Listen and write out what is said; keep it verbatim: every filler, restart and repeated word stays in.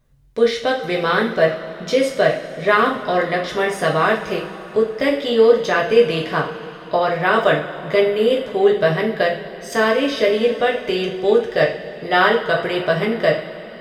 पुष्पक विमान पर, जिस पर, राम और लक्ष्मण सवार थे, उत्तर की ओर जाते देखा, और रावण, गन्नेर फूल पहनकर, सारे शरीर पर तेल पोतकर, लाल कपड़े पहनकर,